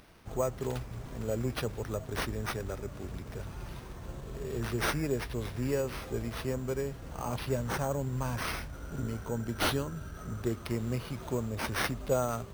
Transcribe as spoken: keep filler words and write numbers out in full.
cuatro en la lucha por la presidencia de la República. Es decir, estos días de diciembre afianzaron más mi convicción de que México necesita